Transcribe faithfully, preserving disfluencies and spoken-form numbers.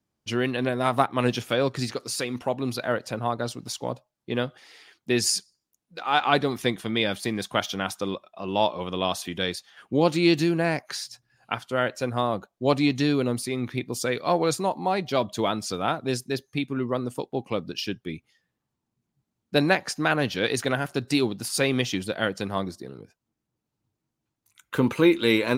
in, and then have that manager fail because he's got the same problems that Erik Ten Hag has with the squad. You know, there's, I, I don't think for me, I've seen this question asked a, a lot over the last few days. What do you do next after Erik Ten Hag? What do you do? And I'm seeing people say, oh, well, it's not my job to answer that. There's, there's people who run the football club that should be. The next manager is going to have to deal with the same issues that Erik Ten Hag is dealing with. Completely. And